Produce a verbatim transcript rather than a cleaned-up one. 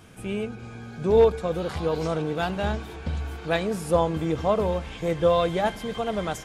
فیلم دور تا دور خیابونا رو میبندن و این زامبی ها رو هدایت میکنن به مسیر